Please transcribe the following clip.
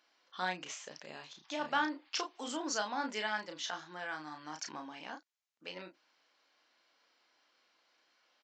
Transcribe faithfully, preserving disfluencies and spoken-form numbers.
Hangisi veya hikaye? Ya ben çok uzun zaman direndim Şahmaran anlatmamaya. Benim